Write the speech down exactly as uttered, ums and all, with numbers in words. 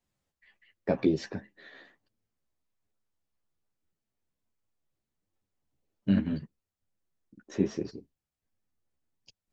capisco. Mhm. Sì, sì, sì.